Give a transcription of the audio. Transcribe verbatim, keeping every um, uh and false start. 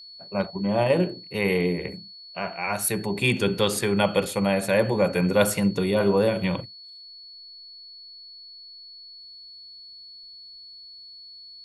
Racoon eh, a- hace poquito, entonces una persona de esa época tendrá ciento y algo de años.